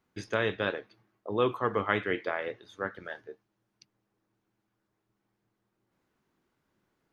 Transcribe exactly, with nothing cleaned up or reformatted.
He is diabetic; a low-carbohydrate diet is recommended.